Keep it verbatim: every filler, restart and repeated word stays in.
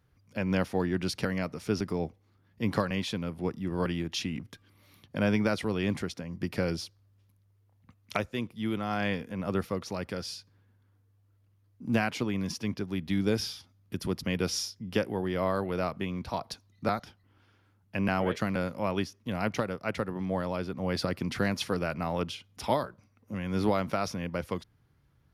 and therefore you're just carrying out the physical incarnation of what you've already achieved. And I think that's really interesting, because I think you and I and other folks like us naturally and instinctively do this. It's what's made us get where we are without being taught that. And now right. we're trying to, well, at least, you know, I've tried to, I try to memorialize it in a way so I can transfer that knowledge. It's hard. I mean, this is why I'm fascinated by folks